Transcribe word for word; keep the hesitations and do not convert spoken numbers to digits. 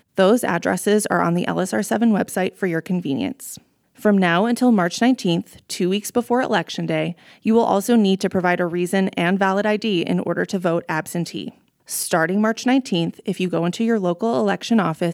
Those addresses are on the L S R seven website for your convenience. From now until March nineteenth, two weeks before Election Day, you will also need to provide a reason and valid I D in order to vote absentee. Starting March nineteenth, if you go into your local election office